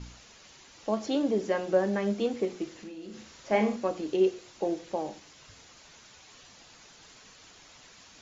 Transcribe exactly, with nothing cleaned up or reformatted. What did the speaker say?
fourteen December nineteen fifty-three, ten forty-eight oh four.